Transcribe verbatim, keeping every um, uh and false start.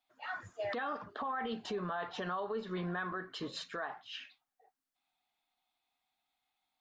Don't party too much and always remember to stretch.